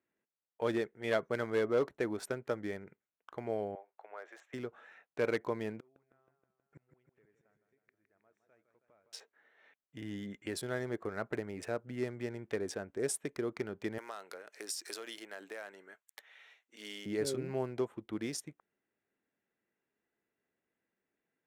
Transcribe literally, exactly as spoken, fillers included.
Oye, mira, bueno, veo veo que te gustan también como como ese estilo. Te recomiendo una muy interesante que se llama Psycho Pass, y y es un anime con una premisa bien, bien interesante. Este creo que no tiene manga, es es original de anime, y es un Okey. mundo futurístico